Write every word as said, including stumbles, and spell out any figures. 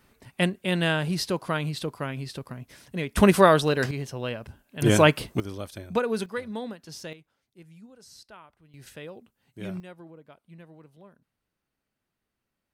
And and uh, he's still crying, he's still crying, he's still crying. Anyway, twenty-four hours later, he hits a layup. And yeah, it's like... with his left hand. But it was a great yeah. moment to say, if you would have stopped when you failed, yeah. you never would have got, you never would have learned.